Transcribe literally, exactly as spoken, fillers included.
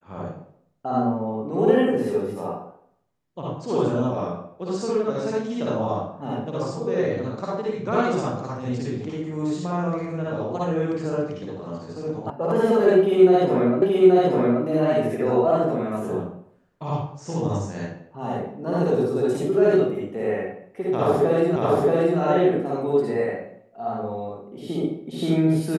あの、登れるんですよ、実は。あ、そうですね。なんか、私それなんか最近聞いたのは、はい。なんかそこで、なんか勝手にガイドさんが勝手について、結局、しまいの逆になんかお金を要求されるって聞いたことあるんですけど、それとも。私は関係ないと思います。関係ないと思います。ね、ないですけど、あると思います。はい。あ、そうなんですね。はい。なぜかというと、それチップガイドって言って、結構世はい。界中の、世界中のあらゆる観光地で、あの、品、品質